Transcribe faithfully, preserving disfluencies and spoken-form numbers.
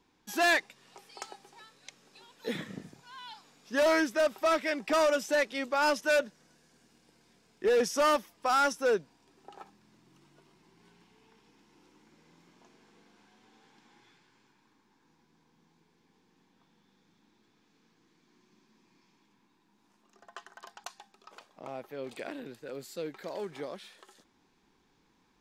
Cul-de-sac! Use the fucking cul-de-sac, you bastard! You soft bastard! Oh, I feel gutted. That was so cold, Josh.